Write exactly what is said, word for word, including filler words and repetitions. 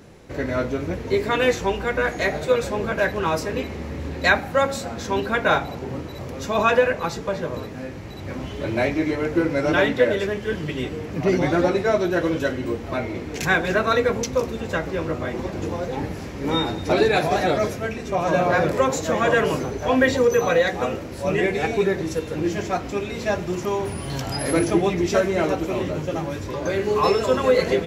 নেওয়ার জন্য এখানে সংখ্যাটা অ্যাকচুয়াল সংখ্যাটা এখন আসেনি, অ্যাপ্রক্স সংখ্যাটা ছ হাজারের আশেপাশে হবে। মেধা তালিকা অথচ এখনো চাকরি পাননি। হ্যাঁ, মেধা তালিকাভুক্ত অথচ চাকরি আমরা পাইনি। অ্যাপ্রক্স ছ হাজার মতো, কম বেশি হতে পারে, একদম উনিশশো সাতচল্লিশ আর দুশো এবার বিষয় নিয়ে আলোচনা হয়েছে। আলোচনা ওই